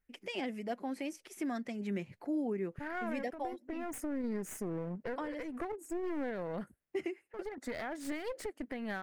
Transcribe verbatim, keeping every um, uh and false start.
que tem a vida consciente que se mantém de Mercúrio, Cara, eu vida também consciente. penso isso. Eu, Olha, é igualzinho, meu. Gente, é a gente que tem